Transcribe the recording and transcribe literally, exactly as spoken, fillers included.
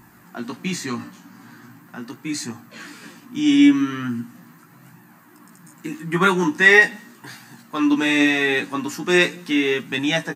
Alto Hospicio. Alto Hospicio. Y mmm, yo pregunté, cuando, me, cuando supe que venía esta